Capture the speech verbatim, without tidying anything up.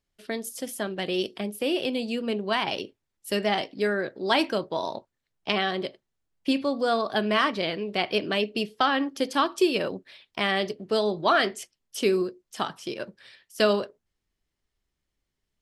difference to somebody and say it in a human way so that you're likable, and people will imagine that it might be fun to talk to you and will want to talk to you. So